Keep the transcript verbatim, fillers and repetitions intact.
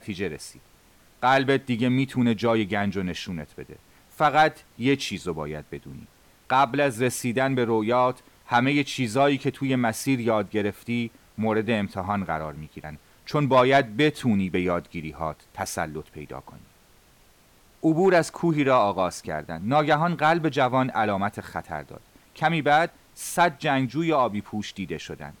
نتیجه رسید. قلبت دیگه میتونه جای گنج و نشونت بده. فقط یه چیزو باید بدونی. قبل از رسیدن به رویات همه چیزایی که توی مسیر یاد گرفتی مورد امتحان قرار میگیرن، چون باید بتونی به یادگیری‌هات تسلط پیدا کنی. عبور از کوهی را آغاز کردند. ناگهان قلب جوان علامت خطر داد. کمی بعد صد جنگجوی آبی پوش دیده شدند.